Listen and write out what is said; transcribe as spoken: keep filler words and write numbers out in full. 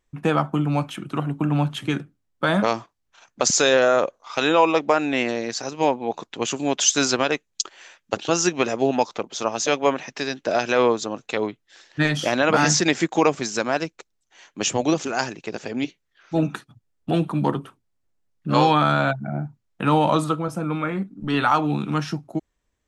بتتابع كل ماتش، بتروح لكل ماتش كده، فاهم؟ اه. بس آه، خليني اقول لك بقى اني ساعات ما ما كنت بشوف ماتشات الزمالك بتمزج بلعبهم اكتر بصراحه. سيبك بقى من حته انت اهلاوي وزملكاوي، ماشي يعني انا بحس معاك. ان في كوره في الزمالك مش موجوده في الاهلي كده، فاهمني؟ ممكن، ممكن برضو ان هو اه. ان هو قصدك مثلا ان هم ايه بيلعبوا يمشوا الكوره